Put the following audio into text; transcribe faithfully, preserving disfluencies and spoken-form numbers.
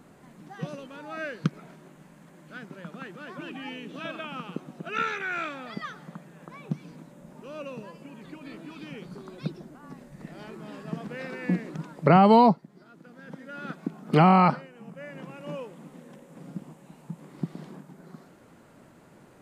Solo Manuel. Dai Andrea, vai, vai, vai. Guarda. Allora. Solo, chiudi, chiudi, chiudi. Calma, andava bene. Bravo. Ah.